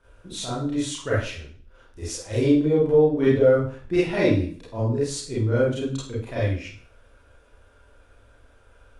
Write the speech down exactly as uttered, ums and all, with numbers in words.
some discretion, this amiable widow behaved on this emergent occasion.